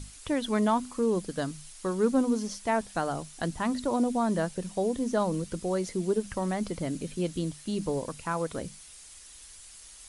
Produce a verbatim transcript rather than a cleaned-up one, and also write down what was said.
Hunters were not cruel to them, for Reuben was a stout fellow, and thanks to Onawandah could hold his own with the boys who would have tormented him if he had been feeble or cowardly.